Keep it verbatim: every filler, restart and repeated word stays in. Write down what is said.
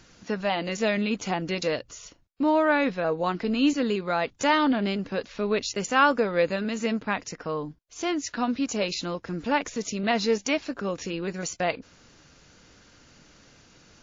The Venn is only ten digits. Moreover, one can easily write down an input for which this algorithm is impractical, since computational complexity measures difficulty with respect